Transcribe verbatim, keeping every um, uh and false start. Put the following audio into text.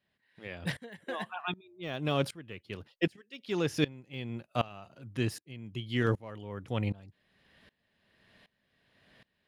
Yeah. No, I I mean, yeah, no, it's ridiculous. It's ridiculous in in, uh, this in the year of our Lord twenty nine